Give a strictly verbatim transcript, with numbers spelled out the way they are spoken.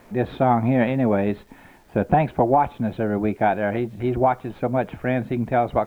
this song here anyways. So thanks for watching us every week out there. He's, he's watching so much, friends, he can tell us what